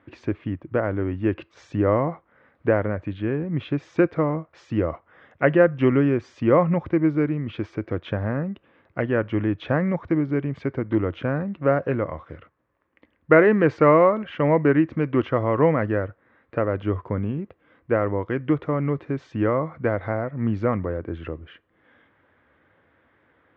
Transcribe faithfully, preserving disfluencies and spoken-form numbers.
سفید به علاوه یک سیاه در نتیجه میشه سه تا سیاه. اگر جلوی سیاه نقطه بذاریم میشه سه تا چنگ، اگر جلوی چنگ نقطه بذاریم سه تا دولاچنگ و الی آخر. برای مثال شما به ریتم دو چهارم اگر توجه کنید در واقع دو تا نوت سیاه در هر میزان باید اجرا بشه.